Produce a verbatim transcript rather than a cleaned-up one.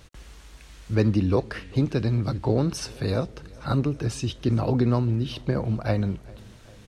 Wenn die Lok hinter den Waggons fährt, handelt es sich genau genommen nicht mehr um einen